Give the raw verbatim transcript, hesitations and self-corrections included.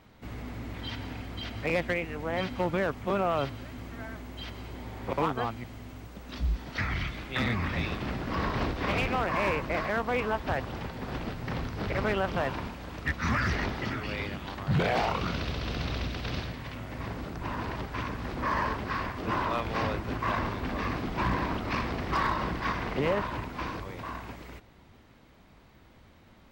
Are you guys ready to land? Colbert, put a... Clothes on here. Yeah, hey, no, hey, everybody left side. Everybody left side. This level is the It is?